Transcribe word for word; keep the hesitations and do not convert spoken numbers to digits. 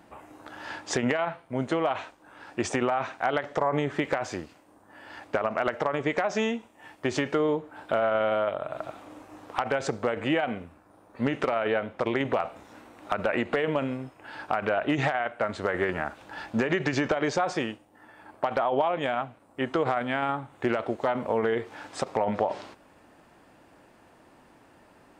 Sehingga muncullah istilah elektronifikasi. Dalam elektronifikasi, di situ eh, ada sebagian mitra yang terlibat, ada e-payment, ada e-health, dan sebagainya. Jadi digitalisasi pada awalnya itu hanya dilakukan oleh sekelompok